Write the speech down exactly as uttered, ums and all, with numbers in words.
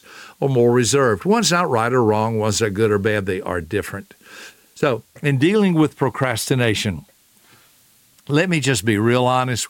or more reserved. One's not right or wrong. One's not good or bad. They are different. So in dealing with procrastination, let me just be real honest